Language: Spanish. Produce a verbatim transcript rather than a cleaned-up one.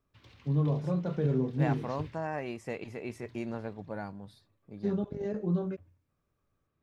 Uno lo afronta, pero lo Se mide, ¿sí? afronta y, se, y, se, y, se- y nos recuperamos. Y Sí, ya. uno mide, uno mide